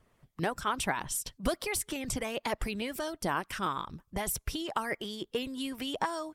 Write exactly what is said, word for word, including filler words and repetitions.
no contrast. Book your scan today at Prenuvo dot com. That's P R E N U V O